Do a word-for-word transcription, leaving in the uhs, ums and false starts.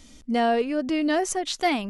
No, you'll do no such thing.